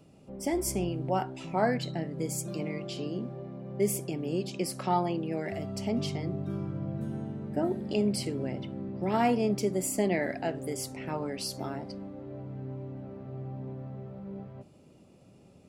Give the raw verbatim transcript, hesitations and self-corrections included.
sensing what part of this energy, this image, is calling your attention, go into it, right into the center of this power spot.